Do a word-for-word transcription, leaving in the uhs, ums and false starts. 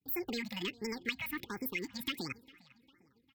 ഉപയോഗിക്കുന്നതിന് നിങ്ങൾ Microsoft ഓഫീസിനായി install ചെയ്യണം.